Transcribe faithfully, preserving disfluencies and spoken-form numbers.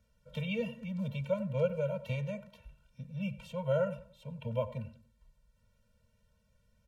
Tre i butikken bør være tildekt like så vel som tobakken.